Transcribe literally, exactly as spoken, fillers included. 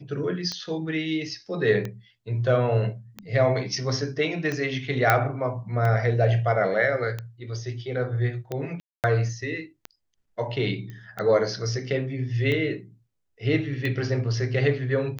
controle sobre esse poder. Então, realmente, se você tem o desejo que ele abra uma, uma realidade paralela e você queira ver como vai ser, ok. Agora, se você quer viver, reviver, por exemplo, você quer reviver um